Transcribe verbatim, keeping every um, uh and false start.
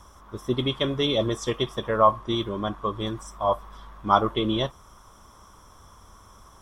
The city became the administrative center of the Roman province of Mauretania.